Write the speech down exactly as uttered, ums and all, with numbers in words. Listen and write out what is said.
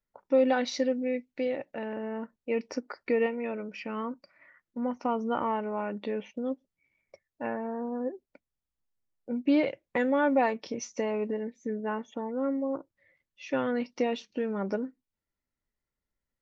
Böyle aşırı büyük bir e, yırtık göremiyorum şu an. Ama fazla ağrı var diyorsunuz. E, Bir M R belki isteyebilirim sizden sonra ama şu an ihtiyaç duymadım.